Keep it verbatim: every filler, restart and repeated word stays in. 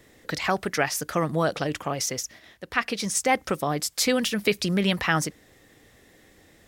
could help address the current workload crisis. The package instead provides two hundred fifty million pounds